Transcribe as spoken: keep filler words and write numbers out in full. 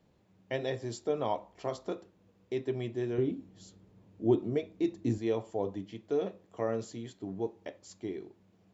and as it turn out, trusted intermediaries would make it easier for digital currencies to work at scale